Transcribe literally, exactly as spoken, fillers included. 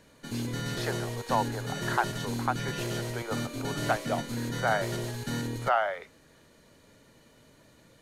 现场的照片来看的时候，它确实是堆了很多的弹药在在